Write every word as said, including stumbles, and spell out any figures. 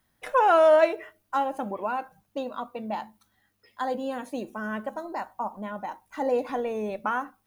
เคย เออ สมมุติว่าธีมเอาเป็นแบบ อะไรดีอะ สีฟ้าก็ต้องแบบออกแนวแบบทะเล ๆ เปล่า?